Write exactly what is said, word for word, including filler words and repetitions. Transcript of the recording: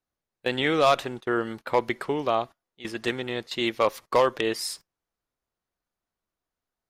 The New Latin term "corbicula" is a diminutive of "corbis".